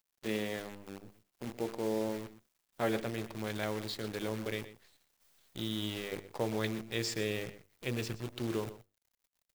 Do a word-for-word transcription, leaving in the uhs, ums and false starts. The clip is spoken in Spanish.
Eh, un poco habla también como de la evolución del hombre y eh, cómo en ese, en ese futuro